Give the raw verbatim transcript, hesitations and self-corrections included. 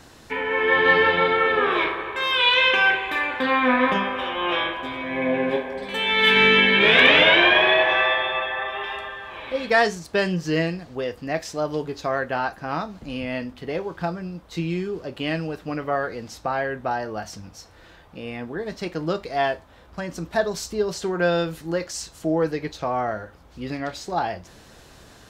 Hey guys, it's Ben Zinn with next level guitar dot com, and today we're coming to you again with one of our Inspired By lessons. And we're going to take a look at playing some pedal steel sort of licks for the guitar using our slides.